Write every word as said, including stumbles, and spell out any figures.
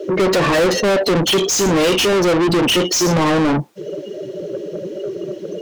Götter Heilpferd, dem Gypsy Major sowie dem Gypsy Minor.